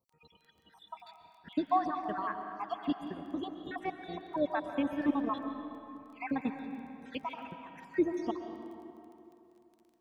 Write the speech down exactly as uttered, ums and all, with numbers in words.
銀行上では、高い率、個人的な接点を達成するなど、これまでに世界でひゃくさんじゅっしゃ、